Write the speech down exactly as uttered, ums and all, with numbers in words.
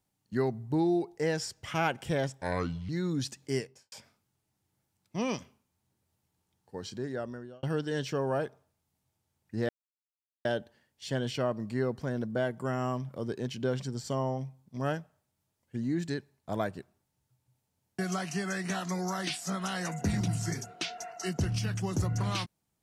Your Boo S podcast. I used it. Hmm. Of course you did. Y'all remember, y'all heard the intro, right? You had Shannon Sharpe and Gil playing the background of the introduction to the song, right? He used it. I like it. Like it ain't got no rights and I abuse it. If the check was a bomb.